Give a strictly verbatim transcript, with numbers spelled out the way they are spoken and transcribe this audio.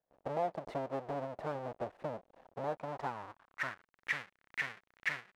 The multitude were beating time with their feet, marking time.